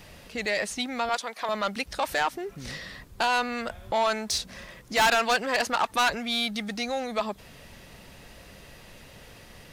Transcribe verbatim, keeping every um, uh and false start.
okay, der S sieben Marathon kann man mal einen Blick drauf werfen. Mhm. Ähm, und ja, dann wollten wir halt erstmal abwarten, wie die Bedingungen überhaupt